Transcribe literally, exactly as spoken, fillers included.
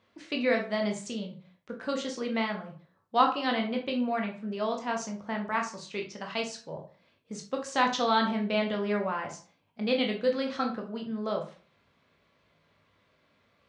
The figure of then is seen, precociously manly, walking on a nipping morning from the old house in Clanbrassil Street to the High School, his book satchel on him bandolier-wise, and in it a goodly hunk of wheaten loaf.